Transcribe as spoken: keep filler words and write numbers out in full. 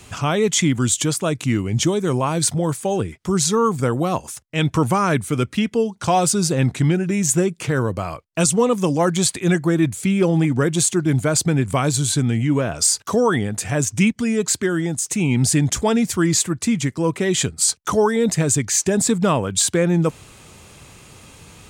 High achievers just like you enjoy their lives more fully, preserve their wealth, and provide for the people, causes, and communities they care about. As one of the largest integrated fee-only registered investment advisors in the U S, Corient has deeply experienced teams in twenty-three strategic locations. Corient has extensive knowledge spanning the